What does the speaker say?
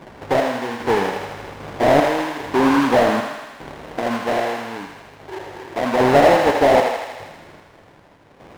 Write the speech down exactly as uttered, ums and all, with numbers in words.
standing there, all in one and by me. And the love of God